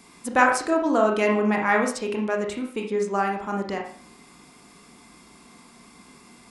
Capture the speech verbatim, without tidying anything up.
I was about to go below again when my eye was taken by the two figures lying upon the deck.